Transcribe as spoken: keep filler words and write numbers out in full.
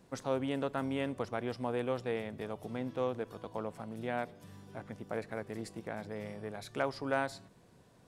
Hemos estado viendo también pues, varios modelos de, de documentos, de protocolo familiar, las principales características de, de las cláusulas.